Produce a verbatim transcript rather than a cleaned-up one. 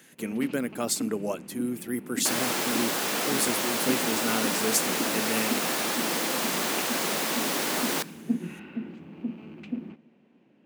And we've been accustomed to what, two, three percent? Since inflation is non-existent. And then